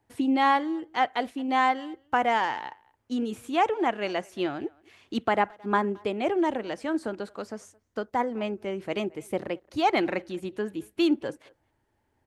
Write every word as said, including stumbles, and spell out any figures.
final, a- al final, para iniciar una relación y para mantener una relación son dos cosas totalmente diferentes. Se requieren requisitos distintos.